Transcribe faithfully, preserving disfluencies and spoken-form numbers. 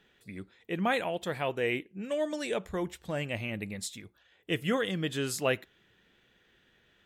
you, it might alter how they normally approach playing a hand against you. If your image is like